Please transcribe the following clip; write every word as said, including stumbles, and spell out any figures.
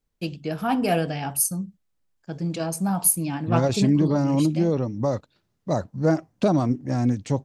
gidiyor. Hangi arada yapsın? Kadıncağız ne yapsın yani? Ya Vaktini şimdi ben onu kullanıyor işte. diyorum. Bak bak ben tamam yani çok